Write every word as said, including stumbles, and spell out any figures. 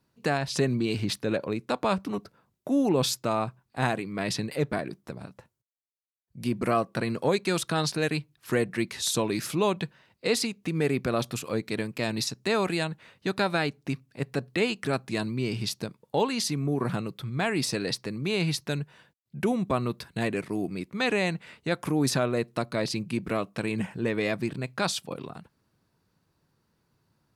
mitä sen miehistölle oli tapahtunut, kuulostaa äärimmäisen epäilyttävältä. Gibraltarin oikeuskansleri Frederick Solly Flood esitti meripelastusoikeudenkäynnissä teorian, joka väitti, että Dei Gratian miehistö olisi murhannut Mary Celesten miehistön, dumpannut näiden ruumiit mereen ja kruisailleet takaisin Gibraltarin leveävirne kasvoillaan.